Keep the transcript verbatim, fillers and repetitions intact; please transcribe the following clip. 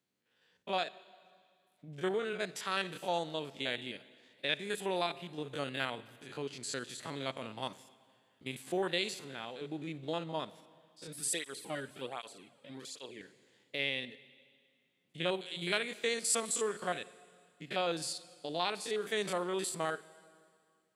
But there wouldn't have been time to fall in love with the idea. And I think that's what a lot of people have done now. The coaching search is coming up on a month. I mean, four days from now, it will be one month since the Sabres fired Phil Housley, and we're still here. And, you know, you got to give fans some sort of credit, because a lot of Sabre fans are really smart.